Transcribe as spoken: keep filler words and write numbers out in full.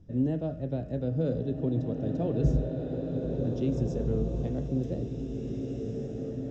I've never, ever, ever heard, according to what they told us, that Jesus ever came back from the dead.